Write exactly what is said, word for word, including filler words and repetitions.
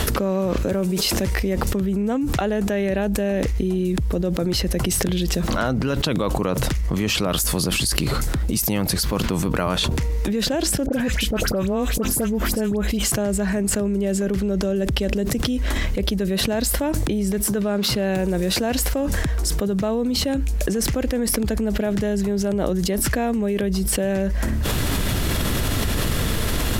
Tylko robić tak, jak powinnam, ale daję radę i podoba mi się taki styl życia. A dlaczego akurat wioślarstwo ze wszystkich istniejących sportów wybrałaś? Wioślarstwo trochę przypadkowo. W podstawówce włochista zachęcał mnie zarówno do lekkiej atletyki, jak i do wioślarstwa i zdecydowałam się na wioślarstwo. Spodobało mi się. Ze sportem jestem tak naprawdę związana od dziecka. Moi rodzice